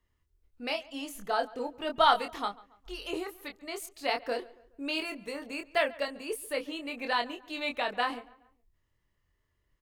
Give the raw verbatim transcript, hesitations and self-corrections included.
ਮੈਂ ਇਸ ਗੱਲ ਤੋਂ ਪ੍ਰਭਾਵਿਤ ਹਾਂ ਕੀ ਇਹ ਫਿਟਨੈਸ ਟਰੈਕਰ ਮੇਰੇ ਦਿਲ ਦੀ ਧੜਕਣ ਦੀ ਸਹੀ ਨਿਗਰਾਨੀ ਕਿਵੇਂ ਕਰਦਾ ਹੈ।